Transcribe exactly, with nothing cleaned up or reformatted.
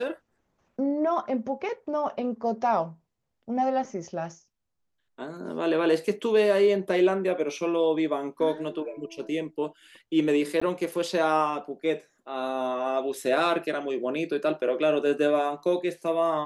ser? No, en Phuket, no, en Koh Tao, una de las islas. Ah, vale, vale. Es que estuve ahí en Tailandia, pero solo vi Bangkok, no tuve mucho tiempo. Y me dijeron que fuese a Phuket a bucear, que era muy bonito y tal. Pero claro, desde Bangkok estaba